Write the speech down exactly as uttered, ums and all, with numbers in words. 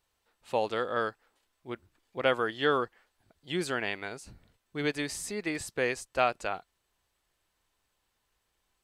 folder, or would whatever your username is, we would do cd space dot dot.